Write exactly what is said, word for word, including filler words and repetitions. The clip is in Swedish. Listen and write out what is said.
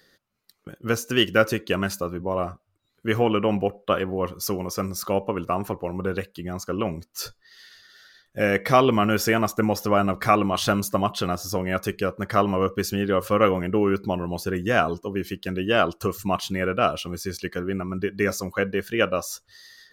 Västervik, där tycker jag mest att vi bara vi håller dem borta i vår zon och sen skapar vi lite anfall på dem och det räcker ganska långt. Eh, Kalmar nu senast, det måste vara en av Kalmars sämsta matcher den här säsongen. Jag tycker att när Kalmar var uppe i Smidigare förra gången, då utmanade de oss rejält och vi fick en rejält tuff match nere där som vi sist lyckades vinna. Men det, det som skedde i fredags